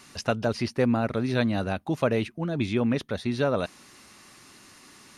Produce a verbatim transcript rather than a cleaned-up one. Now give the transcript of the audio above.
l'estat del sistema redissenyada que ofereix una visió més precisa de la